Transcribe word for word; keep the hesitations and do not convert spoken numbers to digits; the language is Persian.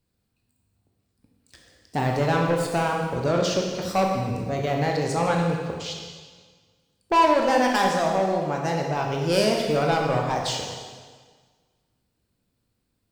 در دلم گفتم خدا رو شکر که خواب موندی وگرنه رضا منو میکشت. با آوردن غذاها و اومدن بقیه خیالم راحت شد.